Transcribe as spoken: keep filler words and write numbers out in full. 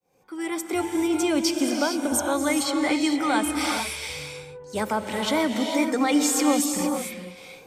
Вы растрепанные девочки с бантом, сползающим на один глаз. Я воображаю, будто это мои сестры.